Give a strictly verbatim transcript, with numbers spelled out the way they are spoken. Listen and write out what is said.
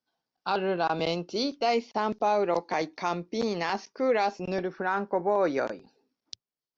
Al la menciitaj San-Paŭlo kaj Campinas kuras nur flankovojoj.